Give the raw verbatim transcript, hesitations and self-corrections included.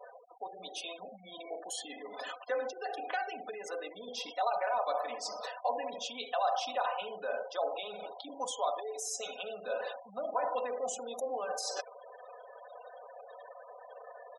ou demitindo o mínimo possível. Porque à medida que cada empresa demite, ela agrava a crise. Ao demitir, ela tira a renda de alguém que, por sua vez, sem renda, não vai poder consumir como antes.